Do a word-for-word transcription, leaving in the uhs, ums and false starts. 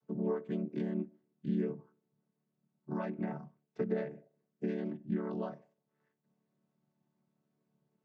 working in you right now, today, in your life.